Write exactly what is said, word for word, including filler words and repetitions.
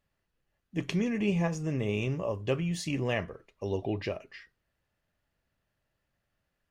The community has the name of W. C. Lambert, a local judge.